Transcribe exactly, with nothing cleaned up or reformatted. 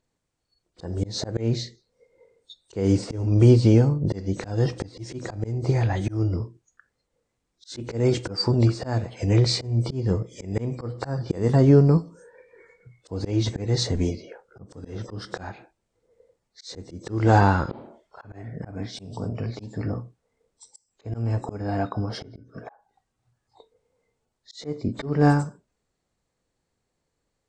También sabéis que hice un vídeo dedicado específicamente al ayuno. Si queréis profundizar en el sentido y en la importancia del ayuno, podéis ver ese vídeo, lo podéis buscar. Se titula, a ver, a ver si encuentro el título, que no me acuerdo ahora cómo se titula. Se titula